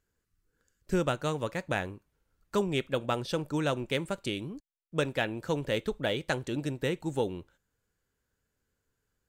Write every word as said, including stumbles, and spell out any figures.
Thưa bà con và các bạn, công nghiệp đồng bằng sông Cửu Long kém phát triển, bên cạnh không thể thúc đẩy tăng trưởng kinh tế của vùng,